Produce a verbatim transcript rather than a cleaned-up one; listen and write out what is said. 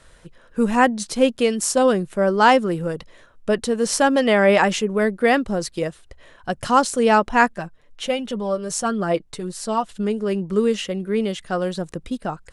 who had to take in sewing for a livelihood, but to the seminary I should wear Grandpa's gift, a costly alpaca, changeable in the sunlight to soft mingling bluish and greenish colors of the peacock.